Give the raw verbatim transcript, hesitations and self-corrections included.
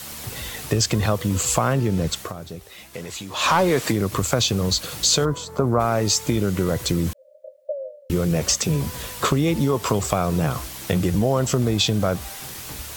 This can help you find your next project, and if you hire theater professionals, search the Rise Theater Directory for your next team. Create your profile now and get more information by